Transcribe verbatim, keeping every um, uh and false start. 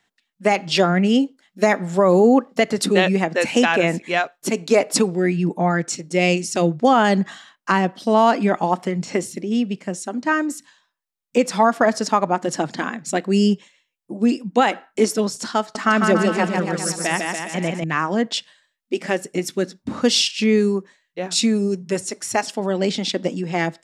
that journey, that road that the two that, of you have taken status, yep. to get to where you are today. So one, I applaud your authenticity, because sometimes it's hard for us to talk about the tough times. Like we, we, but it's those tough times, times that we have, have to respect, respect and acknowledge, because it's what's pushed you yeah. to the successful relationship that you have